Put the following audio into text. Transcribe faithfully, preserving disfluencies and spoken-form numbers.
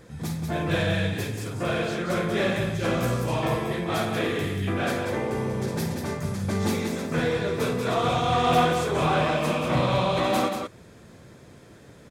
And then it's a pleasure again, just walking my baby back home. She's afraid of the dark, so I